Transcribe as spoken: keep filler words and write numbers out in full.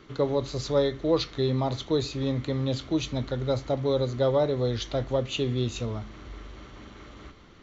Вот со своей кошкой и морской свинкой мне скучно, когда с тобой разговариваешь, так вообще весело.